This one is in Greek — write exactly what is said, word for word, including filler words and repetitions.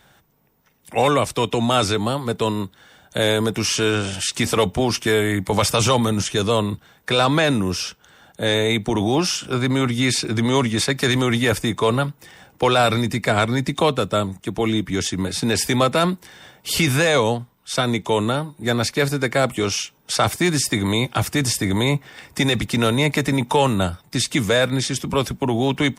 Όλο αυτό το μάζεμα με, τον, ε, με τους ε, σκυθροπούς και υποβασταζόμενους σχεδόν κλαμμένους ε, υπουργούς δημιούργησε και δημιουργεί αυτή η εικόνα πολλά αρνητικά, αρνητικότατα και πολύ ήπιος συναισθήματα. Χυδαίο σαν εικόνα για να σκέφτεται κάποιος σε αυτή τη στιγμή, αυτή τη στιγμή την επικοινωνία και την εικόνα της κυβέρνησης, του πρωθυπουργού, του